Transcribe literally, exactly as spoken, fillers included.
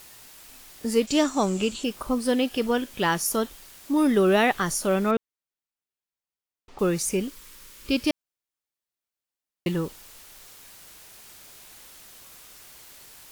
যেতিয়া সংগীত শিক্ষকজনে কেৱল ক্লাছত মোৰ ল'ৰাৰ আচৰণৰ কৰিছিল তেতিয়া